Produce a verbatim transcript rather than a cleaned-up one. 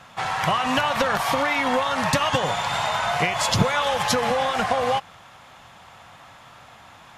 Another three-run double. It's twelve to one Hawaii.